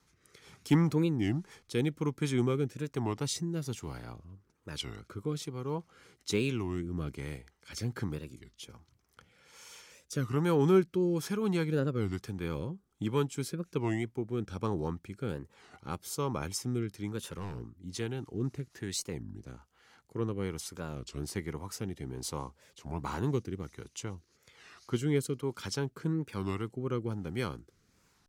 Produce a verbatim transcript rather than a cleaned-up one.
김동희님, 제니퍼 로페즈 음악은 들을 때마다 신나서 좋아요. 맞아요. 그것이 바로 제이로의 음악의 가장 큰 매력이겠죠. 자, 그러면 오늘 또 새로운 이야기를 나눠봐야 될 텐데요. 이번 주 새벽다방이 뽑은 다방 원픽은 앞서 말씀을 드린 것처럼 이제는 온택트 시대입니다. 코로나 바이러스가 전 세계로 확산이 되면서 정말 많은 것들이 바뀌었죠. 그 중에서도 가장 큰 변화를 꼽으라고 한다면